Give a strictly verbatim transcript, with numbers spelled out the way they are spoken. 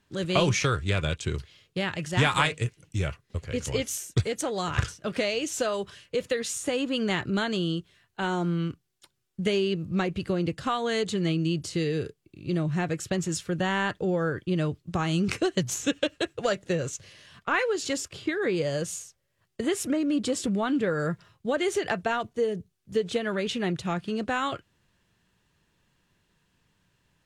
living. Oh, sure. Yeah, that too. Yeah, exactly. Yeah, I, it, yeah. Okay. It's it's it's a lot. Okay, so if they're saving that money, um, they might be going to college and they need to, you know, have expenses for that, or you know, buying goods like this. I was just curious. This made me just wonder, what is it about the the generation I'm talking about?